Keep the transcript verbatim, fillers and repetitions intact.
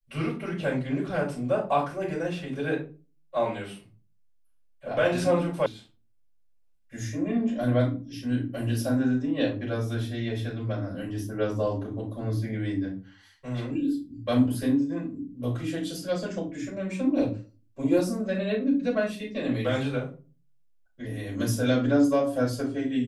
durup dururken günlük hayatında aklına gelen şeyleri anlıyorsun. Ya Ya bence sana çok faydalı. düşününce hani ben şimdi önce sen de dedin ya biraz da şey yaşadım ben. Hani öncesinde biraz dalga ko- konusu gibiydi. Hı hı. Şimdi ben bu senin dediğin bakış açısı aslında çok düşünmemişim de bu yazın denenebilir. Bir de ben şeyi denemeyi Bence de. düşünüyorum. Ee, mesela biraz daha felsefeyle